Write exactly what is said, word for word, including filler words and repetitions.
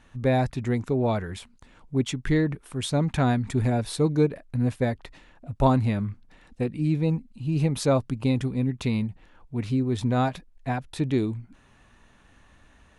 bath to drink the waters, which appeared for some time to have so good an effect upon him that even he himself began to entertain what he was not apt to do,